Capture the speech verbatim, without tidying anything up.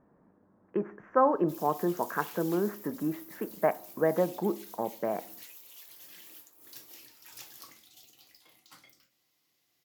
It's so important for customers to give feedback, whether good or bad.